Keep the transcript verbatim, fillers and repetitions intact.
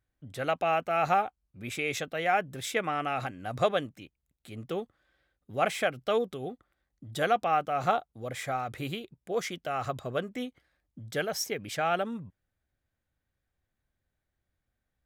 जलपाताः विशेषतया दृश्यमानाः न भवन्ति, किन्तु वर्षर्तौ तु जलपाताः वर्षाभिः पोषिताः भवन्ति, जलस्य विशालं